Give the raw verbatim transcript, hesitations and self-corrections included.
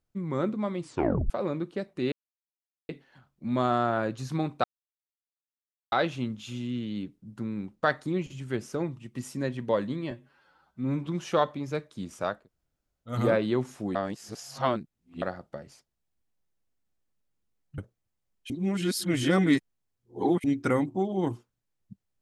manda uma mensagem falando que ia ter uma desmontagem de, de um parquinho de diversão, de piscina de bolinha, num dos shoppings aqui, saca? E Aham. aí eu fui. Ah, isso é só cara, rapaz. Tipo, um dia sujamos ou um trampo